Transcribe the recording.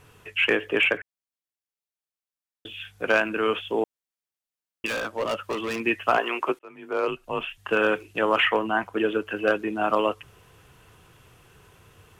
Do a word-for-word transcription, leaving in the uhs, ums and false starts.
sértések rendről szól vonatkozó indítványunkat, amivel azt javasolnánk, hogy az ötezer dinár alatt